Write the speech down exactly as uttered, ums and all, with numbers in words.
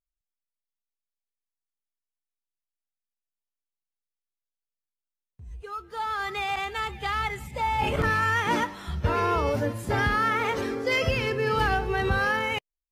You're gone and I gotta stay high all the time.